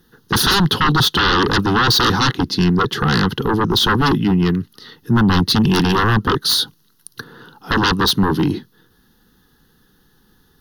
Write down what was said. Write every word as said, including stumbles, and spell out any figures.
The film told the story of the U S A hockey team that triumphed over the Soviet Union in the nineteen eighty Olympics. I love this movie.